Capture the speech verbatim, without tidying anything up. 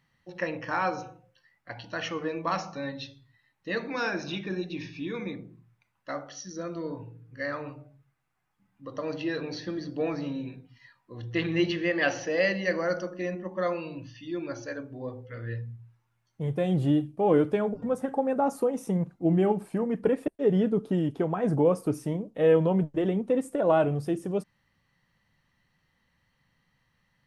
ficar em casa, aqui tá chovendo bastante. Tem algumas dicas aí de filme, tava precisando ganhar um, botar uns dias, uns filmes bons em, eu terminei de ver a minha série e agora eu tô querendo procurar um filme, uma série boa pra ver. Entendi. Pô, eu tenho algumas recomendações, sim. O meu filme preferido, que, que eu mais gosto, assim, é, o nome dele é Interestelar. Eu não sei se você